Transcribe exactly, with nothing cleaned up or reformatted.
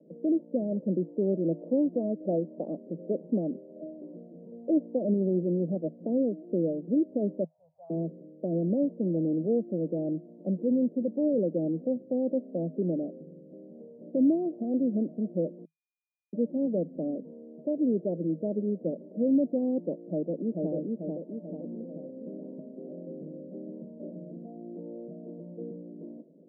A finished jam can be stored in a cool, dry place for up to six months. If for any reason you have a failed seal, reprocess your jars by immersing them in water again and bringing to the boil again for a further thirty minutes. For more handy hints and tips, visit our website w w w dot kilnajar dot co dot u k.